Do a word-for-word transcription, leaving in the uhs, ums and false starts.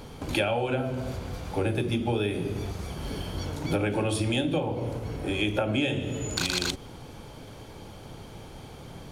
Que ahora, con este tipo de, de reconocimiento, eh, también